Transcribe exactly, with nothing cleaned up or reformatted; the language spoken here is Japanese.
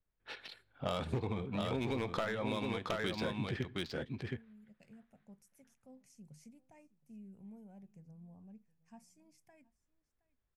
あの日本語の会話もあんまり得意じゃないんで、だからやっぱこう知的好奇心を知りたいっていう思いはあるけども、あまり発信したい